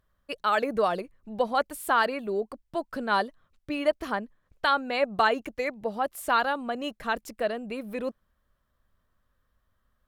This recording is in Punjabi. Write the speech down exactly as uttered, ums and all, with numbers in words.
ਆਲੇ ਦੁਆਲੇ ਬਹੁਤ ਸਾਰੇ ਲੋਕ ਭੁੱਖ ਨਾਲ ਪੀੜਤ ਹਨ ਤਾਂ ਮੈਂ ਬਾਈਕ 'ਤੇ ਬਹੁਤ ਸਾਰਾ ਮਨੀ ਖ਼ਰਚ ਕਰਨ ਦੇ ਵਿਰੁੱਧ